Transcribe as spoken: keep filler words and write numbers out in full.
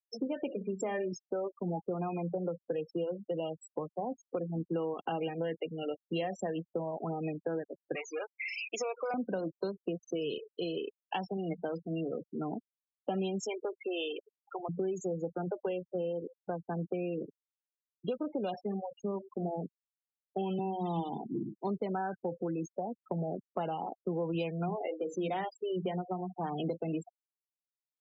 Fíjate que sí se ha visto como que un aumento en los precios de las cosas. Por ejemplo, hablando de tecnología, se ha visto un aumento de los precios y sobre todo en productos que se eh, hacen en Estados Unidos, ¿no? También siento que, como tú dices, de pronto puede ser bastante, yo creo que lo hacen mucho como una, un tema populista, como para tu gobierno, el decir, ah, sí, ya nos vamos a independizar